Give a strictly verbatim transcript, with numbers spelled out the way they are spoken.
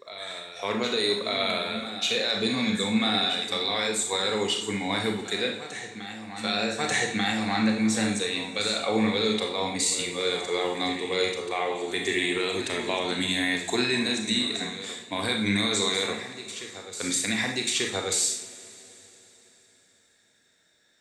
الحوار بدأ يبقى شائع بينهم اللي هم يطلعوا عيال صغيرة ويشوفوا المواهب وكده. فتحت معاهم عندك ففتحت معاهم عندك مثلا زي بدأ أول ما بدأوا يطلعوا ميسي، بدأوا يطلعوا رونالدو، بدأوا يطلعوا بدري، بدأوا يطلعوا لامين يامال. كل الناس دي يعني مواهب من وهي صغيرة، مستني حد يكشفها بس. فمستني حد يكشفها بس.